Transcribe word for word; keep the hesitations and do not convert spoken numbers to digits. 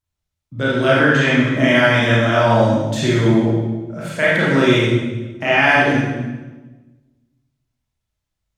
but leveraging A I and M L to effectively add